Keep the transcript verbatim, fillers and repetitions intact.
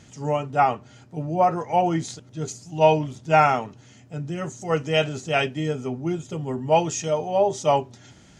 drawn down. But water always just flows down. And therefore, that is the idea of the wisdom, where Moshe also